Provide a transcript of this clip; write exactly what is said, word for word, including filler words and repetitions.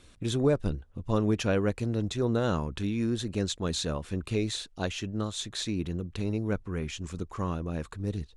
It is a weapon upon which I reckoned until now to use against myself in case I should not succeed in obtaining reparation for the crime I have committed.